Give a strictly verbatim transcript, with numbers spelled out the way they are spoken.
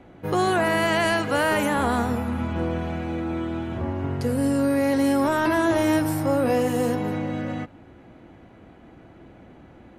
Forever young. Do you really wanna live forever?